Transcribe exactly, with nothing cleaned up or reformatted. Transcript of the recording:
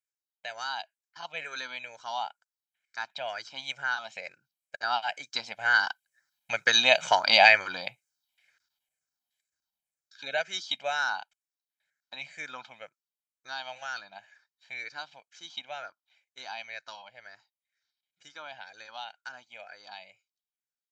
แต่ว่าถ้าไปดูเรเวนูเขาอ่ะการ์ดจอแค่ ยี่สิบห้าเปอร์เซ็นต์ แต่ว่าอีกเจ็ดสิบห้ามันเป็นเรื่องของ เอ ไอ หมดเลยคือถ้าพี่คิดว่าอันนี้คือลงทุนแบบง่ายมากๆเลยนะคือถ้าพี่คิดว่าแบบ เอ ไอ มันจะโตใช่ไหมพี่ก็ไปหาเลยว่าอะไรเกี่ยวกับ เอ ไอ